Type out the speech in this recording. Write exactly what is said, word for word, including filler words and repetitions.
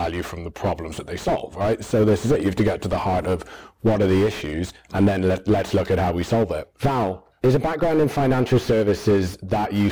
value from the problems that they solve, right? So this is it. You have to get to the heart of what are the issues, and then let, let's look at how we solve it. Val, is a background in financial services that you